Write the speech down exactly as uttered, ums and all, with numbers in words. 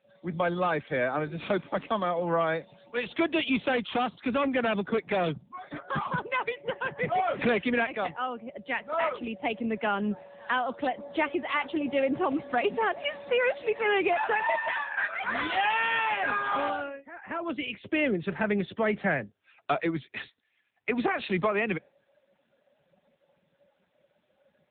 with my life here, and I just hope I come out all right. Well, it's good that you say trust, because I'm going to have a quick go. Oh, no, no. Claire, give me that gun. Oh, Jack's no. actually taking the gun out of Claire. Jack is actually doing Tom's spray tan. He's seriously doing it. Yes! Uh, how was the experience of having a spray tan? Uh, it was, it was actually, by the end of it,